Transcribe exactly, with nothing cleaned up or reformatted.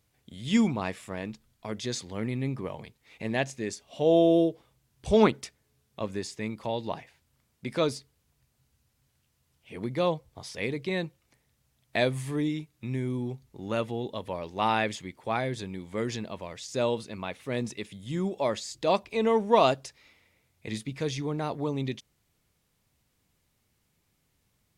You, my friend, are just learning and growing. And that's this whole point of this thing called life. Because, here we go, I'll say it again. Every new level of our lives requires a new version of ourselves. And my friends, if you are stuck in a rut, it is because you are not willing to